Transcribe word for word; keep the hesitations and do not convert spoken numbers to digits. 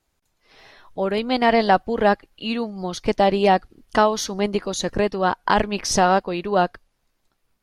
Oroimenaren lapurrak, hiru mosketariak, Kao Sumendiko sekretua, Armix sagako hiruak...